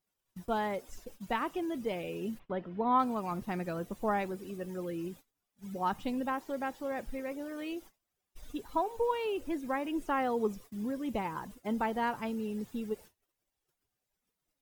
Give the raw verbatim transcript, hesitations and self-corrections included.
But back in the day, like long, long, long time ago, like before I was even really watching The Bachelor, Bachelorette pretty regularly, he, Homeboy, his writing style was really bad. And by that, I mean he would...